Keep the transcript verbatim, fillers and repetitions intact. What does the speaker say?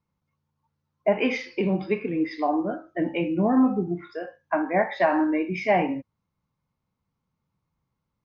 Er is in ontwikkelingslanden een enorme behoefte aan werkzame medicijnen.